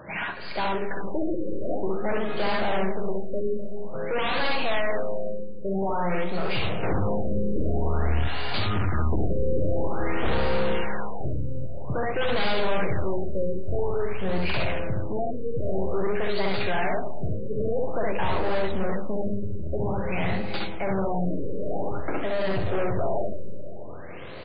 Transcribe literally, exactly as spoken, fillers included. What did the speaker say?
scalp from the scalp and from the face. Dry my hair in wide motion. First thing I want to do is forward motion. forty percent dry. Move like outwards motion in one hand and then and then forward.